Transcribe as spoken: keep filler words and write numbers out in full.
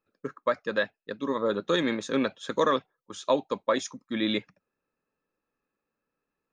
õhkpatjade ja turvavööde toimimise õnnetuse korral, kus auto paiskub külili.